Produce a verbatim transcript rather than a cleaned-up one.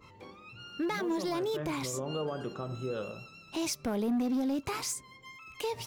Vamos, lanitas. ¿Es polen de violetas? ¡Qué